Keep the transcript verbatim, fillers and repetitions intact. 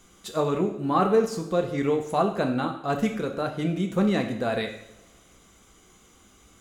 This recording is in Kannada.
ಅವರು ಮಾರ್ವೆಲ್ ಸೂಪರ್ ಹೀರೋ ಫಾಲ್ಕನ್ನ ಅಧಿಕೃತ ಹಿಂದಿ ಧ್ವನಿಯಾಗಿದ್ದಾರೆ.